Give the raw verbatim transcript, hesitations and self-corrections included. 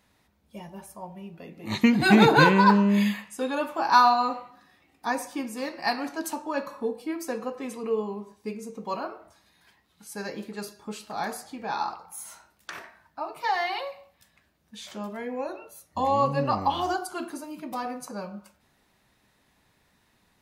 Yeah, that's all me, baby. So we're going to put our ice cubes in. And with the Tupperware Cool Cubes, they've got these little things at the bottom so that you can just push the ice cube out. Okay. The strawberry ones. Oh, they're not. Oh, that's good because then you can bite into them.